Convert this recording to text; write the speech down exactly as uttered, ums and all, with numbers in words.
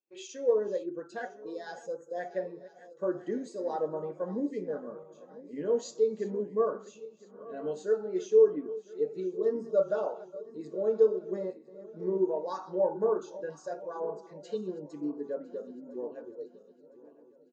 sure that you protect the assets that can produce a lot of money from moving their merch. You know Sting can move merch, and I will certainly assure you, if he wins the belt, he's going to win, move a lot more merch than Seth Rollins continuing to be the W W E World Heavyweight.